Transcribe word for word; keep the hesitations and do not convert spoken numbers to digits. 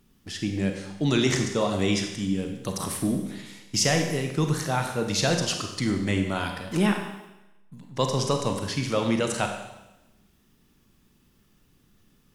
misschien uh, onderliggend wel aanwezig, die, uh, dat gevoel. Je zei, uh, ik wilde graag uh, die Zuidascultuur meemaken. Ja. Wat was dat dan precies, waarom je dat gaat